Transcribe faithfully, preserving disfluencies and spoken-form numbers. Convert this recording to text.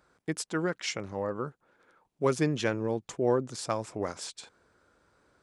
Its direction, however, was in general toward the southwest.